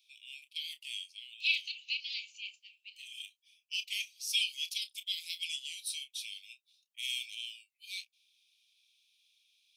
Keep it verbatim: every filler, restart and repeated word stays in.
Yes, that would be nice. Yes, that would be nice. Okay, so you talked about having a YouTube channel, and uh, what?